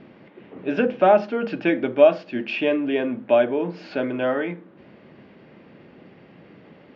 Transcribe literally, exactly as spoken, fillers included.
Is it faster to take the bus to Qianlian Bible Seminary?